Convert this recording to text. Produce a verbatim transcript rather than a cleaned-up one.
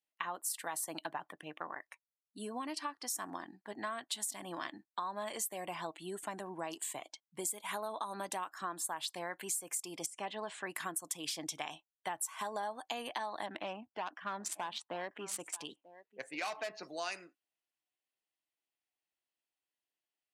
without stressing about the paperwork. You want to talk to someone, but not just anyone. Alma is there to help you find the right fit. Visit helloalma.com slash therapy60 to schedule a free consultation today. That's helloalma.com slash therapy60. If the offensive line